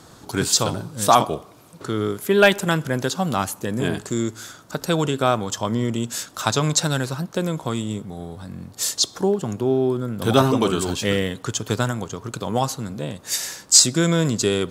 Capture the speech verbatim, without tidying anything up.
그랬잖아요. 네, 싸고. 그 필라이트라는 브랜드 처음 나왔을 때는 네. 그 카테고리가 뭐 점유율이 가정 채널에서 한때는 거의 뭐 한 십 퍼센트 정도는 대단한 거죠, 걸로. 사실. 예, 그렇죠, 대단한 거죠. 그렇게 넘어갔었는데 지금은 이제